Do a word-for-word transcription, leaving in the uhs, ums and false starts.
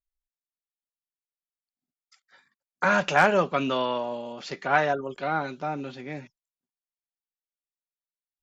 Ah, claro, cuando se cae al volcán, tal, no sé qué.